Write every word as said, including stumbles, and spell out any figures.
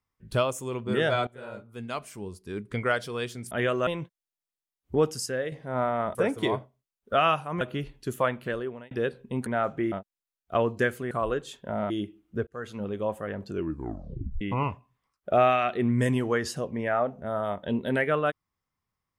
Tell us a little bit yeah. about the, the nuptials, dude. Congratulations. I got like, what to say. Uh, thank you. Uh, I'm lucky to find Kelly when I did. In not be, uh, I will definitely college uh, be the person or the golfer I am today. He, uh, in many ways helped me out. Uh, and, and I got like,